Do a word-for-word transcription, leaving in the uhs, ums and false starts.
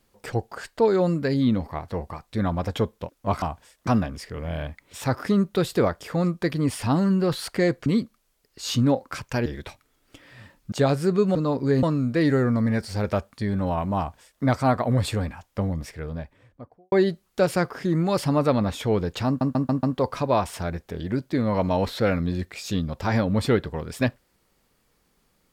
曲と呼んでいいのかどうかっていうのはまたちょっとわかんないんですけどね。作品としては基本的にサウンドスケープに詩の語りいると。ジャズ部門の上でいろいろノミネートされたっていうのはまあなかなか面白いなと思うんですけれどね。こういった作品もさまざまな賞でちゃんとカバーされているっていうのが、まあ、オーストラリアのミュージックシーンの大変面白いところですね。